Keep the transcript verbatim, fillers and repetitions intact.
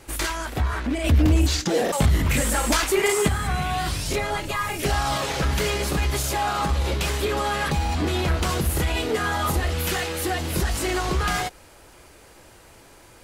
Stop, make me stress, cause I want you to know, girl, I gotta go, I'm finished with the show. If you want me, I won't say no. Touch, touch, touch, touching on my